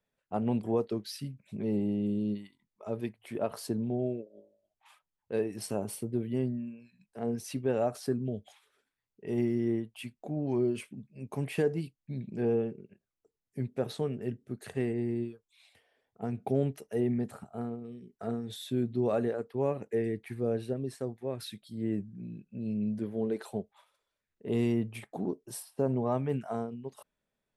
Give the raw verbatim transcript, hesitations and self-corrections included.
un endroit toxique, mais avec du harcèlement, euh, ça, ça devient une- un cyberharcèlement. Et du coup, euh, je- comme tu as dit, euh, une personne, elle peut créer un compte et mettre un, un pseudo aléatoire et tu vas jamais savoir ce qui est mm, devant l'écran. Et du coup, ça nous ramène à un autre.